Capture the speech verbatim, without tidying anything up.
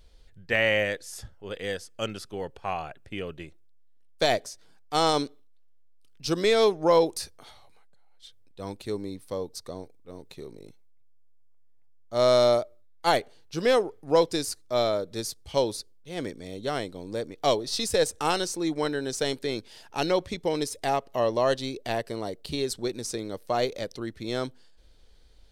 dads with S underscore pod, P O D. Facts. Um, Jamil wrote, oh my gosh, don't kill me, folks. Don't, don't kill me. Uh, all right. Jamil wrote this, uh, this post. Damn it, man. Y'all ain't going to let me. Oh, she says, honestly wondering the same thing. I know people on this app are largely acting like kids witnessing a fight at three p m